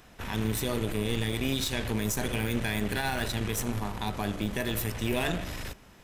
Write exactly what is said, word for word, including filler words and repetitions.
anunciado lo que es la grilla, comenzar con la venta de entradas, ya empezamos a, a palpitar el festival.